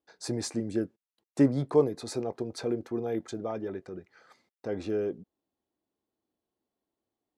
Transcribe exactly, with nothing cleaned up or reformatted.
si myslím, že ty výkony, co se na tom celém turnaji předváděly tady. Takže